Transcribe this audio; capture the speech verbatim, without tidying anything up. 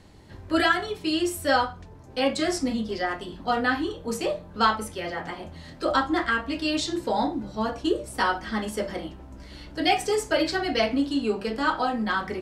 पुरानी fees adjust नहीं की जाती और ना ही उसे वापस किया जाता है, तो अपना एप्लीकेशन फॉर्म बहुत ही सावधानी से भरें। तो नेक्स्ट इज परीक्षा में बैठने की योग्यता और नागरिक